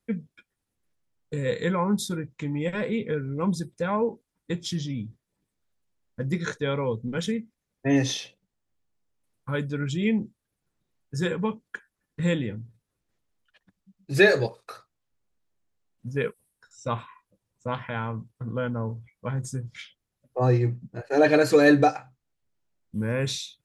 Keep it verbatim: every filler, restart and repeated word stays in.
ايه العنصر الكيميائي الرمز بتاعه اتش جي؟ هديك اختيارات، ماشي؟ ماشي. هيدروجين، زئبق، هيليوم. زئبق. زئبق، صح. صح يا عم، الله ينور. واحد صفر. طيب اسالك انا سؤال بقى. ماشي.